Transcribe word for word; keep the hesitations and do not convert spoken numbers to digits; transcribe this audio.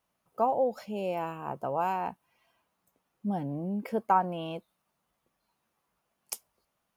ก็โอเคอะค่ะ แต่ว่า เหมือน คือตอนนี้